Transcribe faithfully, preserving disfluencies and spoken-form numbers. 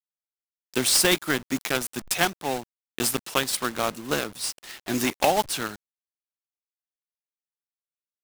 They're sacred because the temple is the place where God lives, and the altar